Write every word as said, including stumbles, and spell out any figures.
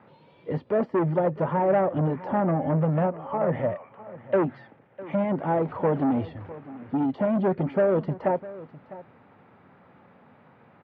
especially if you'd like to hide out in the tunnel on the map Hard Hat. H. Hand-eye coordination. When you change your controller to tap